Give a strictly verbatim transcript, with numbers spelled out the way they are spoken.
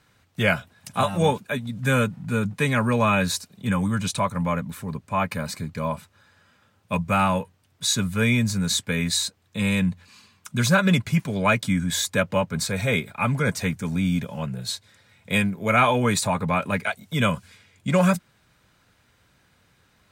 Yeah. Um, uh, well, uh, the the thing I realized, you know, we were just talking about it before the podcast kicked off, about civilians in the space, and there's not many people like you who step up and say, hey, I'm going to take the lead on this. And what I always talk about, like, you know, you don't have